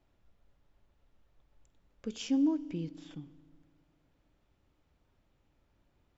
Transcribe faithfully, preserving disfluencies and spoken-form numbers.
почему пиццу